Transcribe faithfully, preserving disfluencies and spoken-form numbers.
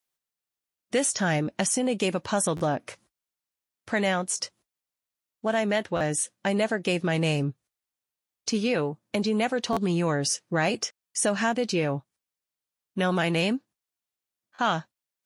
This time, Asuna gave a puzzled look. Pronounced. What I meant was, I never gave my name to you, and you never told me yours, right? So how did you know my name? Huh.